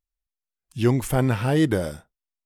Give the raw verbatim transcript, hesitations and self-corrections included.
Jungfernheide